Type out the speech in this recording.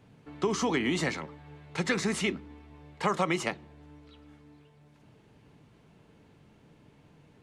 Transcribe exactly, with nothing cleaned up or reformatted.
都输给云先生了，他正生气呢。他说他没钱。